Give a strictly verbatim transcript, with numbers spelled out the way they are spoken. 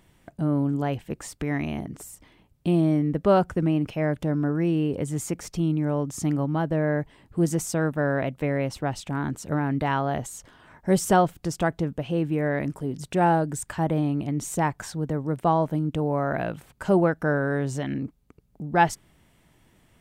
own life experience. In the book, the main character, Marie, is a sixteen-year-old single mother who is a server at various restaurants around Dallas. Her self-destructive behavior includes drugs, cutting, and sex with a revolving door of coworkers and rest.